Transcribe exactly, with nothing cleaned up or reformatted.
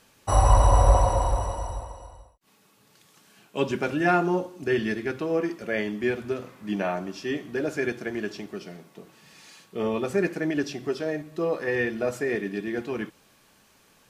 Oggi parliamo degli irrigatori Rainbird dinamici della serie tremilacinquecento. Uh, la serie tremilacinquecento è la serie di irrigatori